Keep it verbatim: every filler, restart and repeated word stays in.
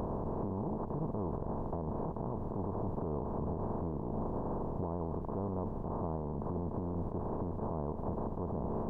while the grown-up behind enjoys the futile explanation.